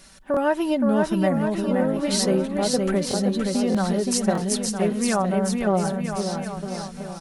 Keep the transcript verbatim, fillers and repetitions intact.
Arriving in North America, we were received by the President of the United States with every honour and pride.